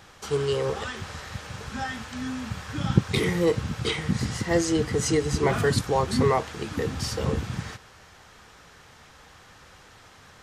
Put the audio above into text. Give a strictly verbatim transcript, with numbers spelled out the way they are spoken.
Continue. As you can see, this is my first vlog, so I'm not pretty good, so...